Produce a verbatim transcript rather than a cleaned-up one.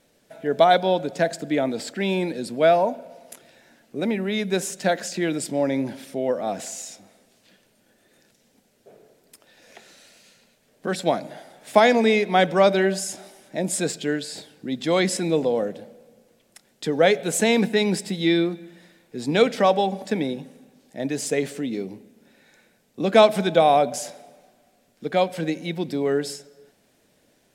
your Bible, the text will be on the screen as well. Let me read this text here this morning for us. Verse one, finally, my brothers and sisters, rejoice in the Lord. To write the same things to you is no trouble to me and is safe for you. Look out for the dogs. Look out for the evildoers.